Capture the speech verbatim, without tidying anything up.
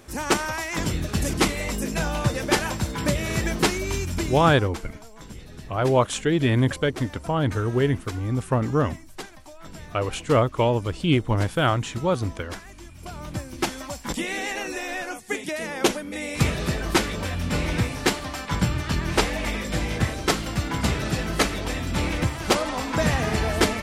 Wide open. I walked straight in, expecting to find her waiting for me in the front room. I was struck all of a heap when I found she wasn't there.